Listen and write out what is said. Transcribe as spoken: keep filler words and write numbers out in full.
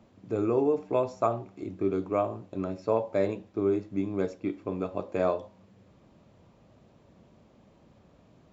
The lower floor sunk into the ground and I saw panicked tourists being rescued from the hotel.